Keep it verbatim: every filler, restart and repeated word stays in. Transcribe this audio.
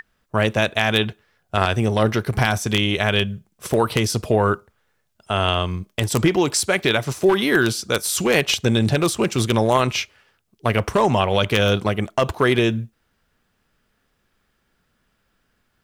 right? That added, uh, I think, a larger capacity, added four K support. Um, and so people expected after four years that Switch, the Nintendo Switch, was going to launch like a pro model, like a like an upgraded